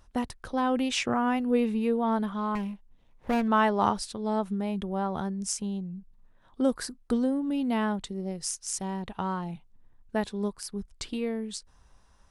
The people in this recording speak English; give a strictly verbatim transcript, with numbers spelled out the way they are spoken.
that cloudy shrine we view on high, where my lost love may dwell unseen, looks gloomy now to this sad eye, that looks with tears